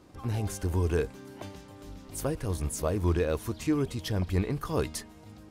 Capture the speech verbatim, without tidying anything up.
Hengste wurde. zweitausendzwei wurde er Futurity Champion in Kreuth.